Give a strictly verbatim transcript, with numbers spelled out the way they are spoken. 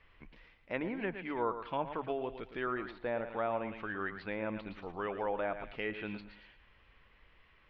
And even if you are comfortable with the theory of static routing for your exams and for real-world applications,